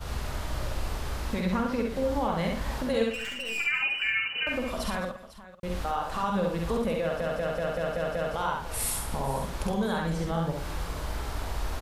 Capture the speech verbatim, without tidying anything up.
되게 상식이 풍부하네. 근데 잘 그러니까 다음에 우리 또 대결하자. 어 돈은 아니지만 뭐